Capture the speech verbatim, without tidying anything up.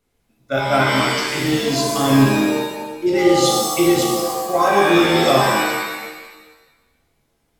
that that much. It is, um, it is it is probably, uh